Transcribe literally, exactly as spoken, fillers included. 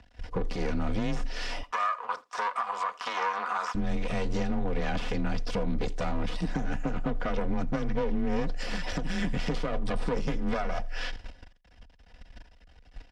akkor kijön a víz, de ott, ahova kijön, az meg egy ilyen óriási nagy trombita, most akarom mondani, hogy miért, és abba folyik bele.